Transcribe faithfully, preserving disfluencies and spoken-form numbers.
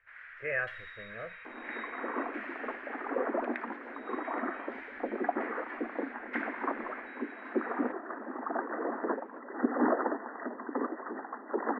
¿Qué hace, señor?